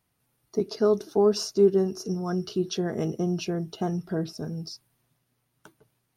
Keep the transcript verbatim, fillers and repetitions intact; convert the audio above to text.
They killed four students and one teacher and injured ten persons.